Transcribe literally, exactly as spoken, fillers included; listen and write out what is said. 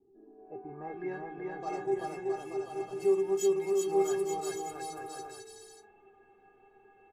Επιμέλεια Γιώργος Γιώργος